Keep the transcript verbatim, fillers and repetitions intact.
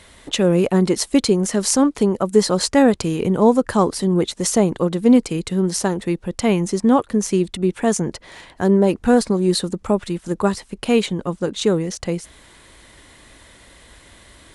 sanctuary and its fittings have something of this austerity in all the cults in which the saint or divinity to whom the sanctuary pertains is not conceived to be present, and make personal use of the property for the gratification of luxurious taste.